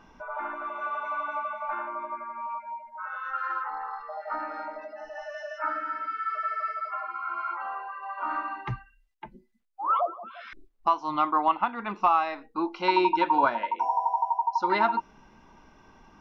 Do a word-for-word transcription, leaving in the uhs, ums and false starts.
Puzzle number one hundred five, Bouquet Giveaway. So we have a